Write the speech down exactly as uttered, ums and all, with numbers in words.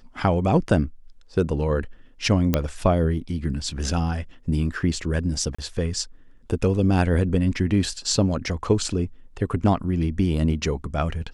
"How about them?" said the Lord, showing by the fiery eagerness of his eye and the increased redness of his face, that though the matter had been introduced somewhat jocosely, there could not really be any joke about it.